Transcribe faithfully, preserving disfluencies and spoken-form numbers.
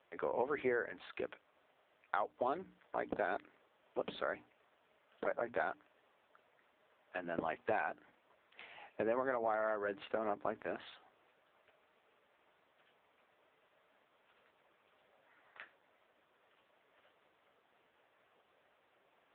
I go over here and skip out one like that. Whoops, sorry. Right like that. And then like that. And then we're going to wire our redstone up like this.